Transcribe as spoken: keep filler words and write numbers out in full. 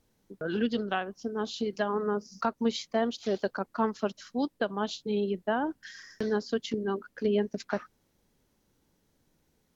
Людям нравится наша еда. У нас, как мы считаем, что это как комфорт-фуд, домашняя еда. У нас очень много клиентов,